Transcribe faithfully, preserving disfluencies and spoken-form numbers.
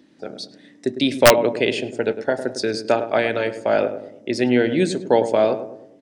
The default location for the preferences.ini file is in your user profile,